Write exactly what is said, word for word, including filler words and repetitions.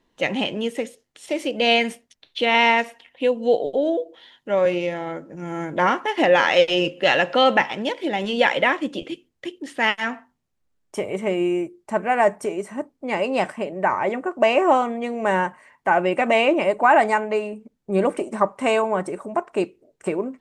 chẳng hạn như sexy dance, jazz, khiêu vũ, rồi uh, đó, các thể loại gọi là cơ bản nhất thì là như vậy đó. Thì chị thích thích sao? Chị thì thật ra là chị thích nhảy nhạc hiện đại giống các bé hơn, nhưng mà tại vì các bé nhảy quá là nhanh đi, nhiều lúc chị học theo mà chị không bắt kịp, kiểu